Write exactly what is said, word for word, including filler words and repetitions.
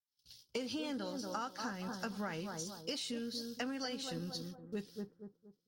It handles all kinds of rights, issues, and relations with